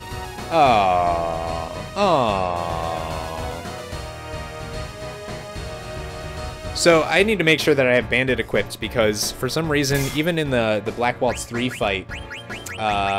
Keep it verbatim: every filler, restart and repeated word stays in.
Oh. Oh. So I need to make sure that I have Bandit equipped, because for some reason, even in the, the Black Waltz three fight, uh,